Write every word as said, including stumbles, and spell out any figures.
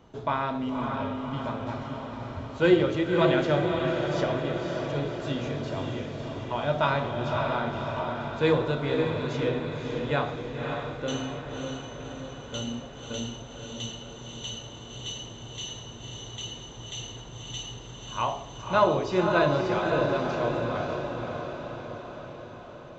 八咪咪的立方体，所以有些地方你要敲小一点，就自己选小一点。好，要大一点就敲大一点。好，所以我这边我就先一样，噔噔噔。好，那我现在呢，假设我这样敲出来了。